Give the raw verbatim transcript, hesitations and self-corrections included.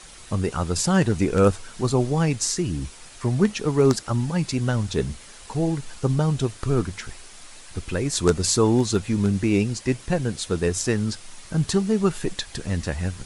On the other side of the earth was a wide sea, from which arose a mighty mountain, called the Mount of Purgatory, the place where the souls of human beings did penance for their sins until they were fit to enter heaven.